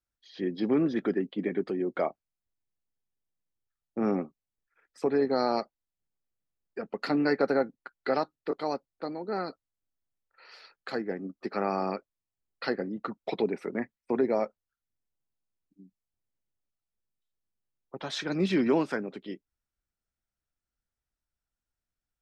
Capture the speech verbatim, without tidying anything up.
し、自分軸で生きれるというか、うん。それが、やっぱ考え方がガラッと変わったのが、海外に行ってから、海外に行くことですよね。それが、私がにじゅうよんさいの時、